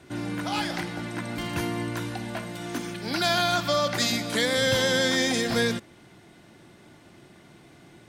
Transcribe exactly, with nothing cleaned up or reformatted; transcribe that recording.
Never became it.